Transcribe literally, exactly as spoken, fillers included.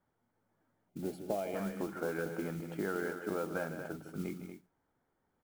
The spy infiltrated the interior to a vent and sneaked